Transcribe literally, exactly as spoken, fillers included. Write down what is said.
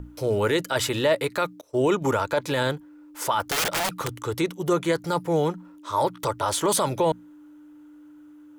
होंवरेंत आशिल्ल्या एका खोल बुराकांतल्यान फातर आनी खतखतीत उदक येतना पळोवन हांव तटासलों सामकों.